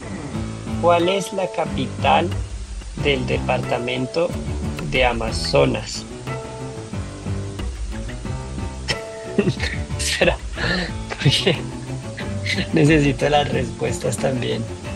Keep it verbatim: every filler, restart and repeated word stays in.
¿Cuál es la capital del departamento de Amazonas? Espera, porque necesito las respuestas también.